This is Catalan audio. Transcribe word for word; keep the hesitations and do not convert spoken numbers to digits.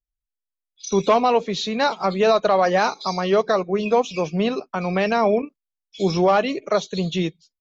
Tothom a l'oficina havia de treballar amb allò que el Windows dos mil anomena un "usuari restringit".